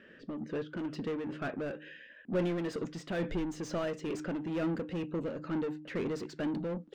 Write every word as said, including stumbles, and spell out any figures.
this month was kind of to do with the fact that when you're in a sort of dystopian society, it's kind of the younger people that are kind of treated as expendable.